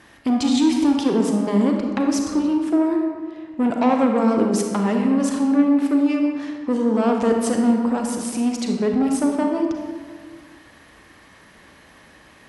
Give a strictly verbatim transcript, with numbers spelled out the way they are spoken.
And did you think it was Ned I was pleading for, when all the while it was I who was hungering for you, with a love that sent me across the seas to rid myself of it?